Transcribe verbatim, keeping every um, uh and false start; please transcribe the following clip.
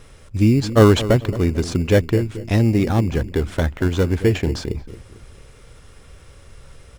These are respectively the subjective and the objective factors of efficiency.